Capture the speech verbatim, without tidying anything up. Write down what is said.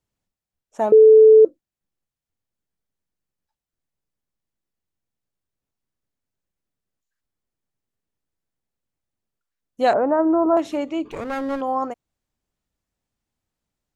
Sen ya önemli olan şey değil ki. Önemli olan o an